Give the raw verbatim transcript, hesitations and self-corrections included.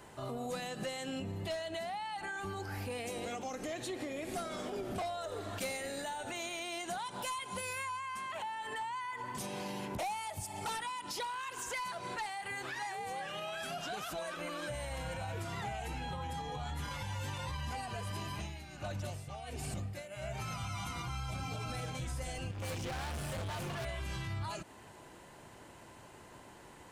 Pueden tener mujer. ¿Pero por qué, chiquita? Porque la vida que tienen es para echarse a perder. Yo soy rilera y tengo igual. Él es mi vida, yo soy su querer. Cuando me dicen que ya se la ven.